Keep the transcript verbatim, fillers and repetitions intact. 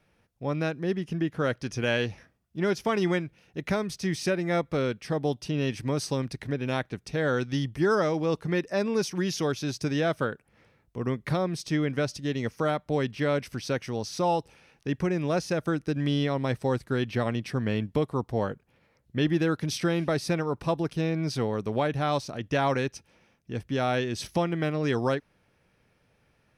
one that maybe can be corrected today. You know, it's funny, when it comes to setting up a troubled teenage Muslim to commit an act of terror, the Bureau will commit endless resources to the effort. But when it comes to investigating a frat boy judge for sexual assault, they put in less effort than me on my fourth grade Johnny Tremaine book report. Maybe they were constrained by Senate Republicans or the White House. I doubt it. The F B I is fundamentally a right...